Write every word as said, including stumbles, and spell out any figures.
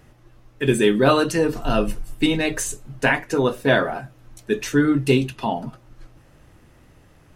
It is a relative of Phoenix dactylifera, the true date palm.